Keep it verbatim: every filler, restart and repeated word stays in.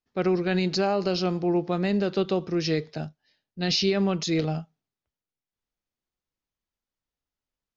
per organitzar el desenvolupament de tot el projecte, naixia Mozilla.